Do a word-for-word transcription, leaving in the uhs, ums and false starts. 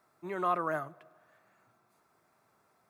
when you're not around.